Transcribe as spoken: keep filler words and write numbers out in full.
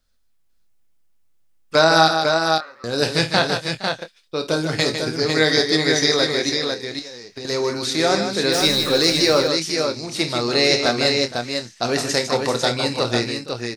Claro, totalmente. Totalmente. Que tiene que seguir la teoría, la teoría de, de la evolución, evolución, pero sí, en el colegio, colegio mucha inmadurez también, también. A veces hay comportamientos de, de